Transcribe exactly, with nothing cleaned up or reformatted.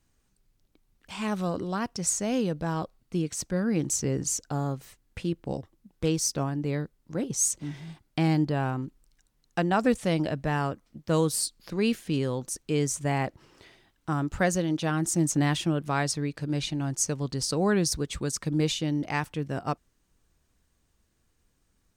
have a lot to say about the experiences of people based on their race. Mm-hmm. And um, another thing about those three fields is that um, President Johnson's National Advisory Commission on Civil Disorders, which was commissioned after the up